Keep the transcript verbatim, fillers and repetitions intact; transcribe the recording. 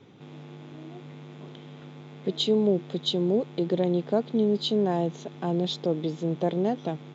почему почему игра никак не начинается она что без интернета